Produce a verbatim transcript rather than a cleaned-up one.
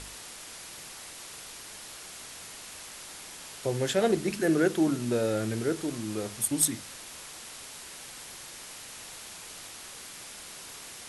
طب مش انا مديك نمرته ال- نمرته الخصوصي؟